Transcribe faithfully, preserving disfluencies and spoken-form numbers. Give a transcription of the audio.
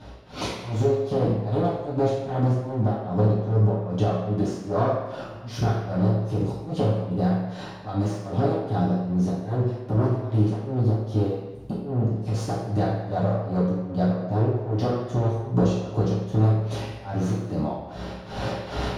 بزرگ که برای وقت بهش پرداز کنیم و مواد پر با آجرهای بسیار هوشمندانه خیلی خوب نشان میدن و مثالهایی که البته میزنن به ما دقیقا میگن که این خصلت درونگرا یا برونگرا بودن کجا میتونه خوب باشه و کجا میتونه بر ضد ما